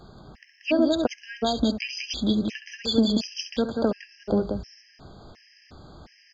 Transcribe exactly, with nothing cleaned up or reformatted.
Девочка родилась тысяча девятьсот восемьдесят четвёртого года.